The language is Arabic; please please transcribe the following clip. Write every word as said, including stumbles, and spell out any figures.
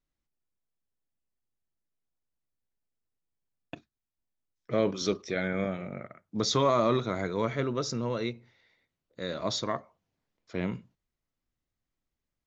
اه بالظبط يعني هو، بس هو اقول لك على حاجه، هو حلو بس ان هو ايه، آه، اسرع، فاهم.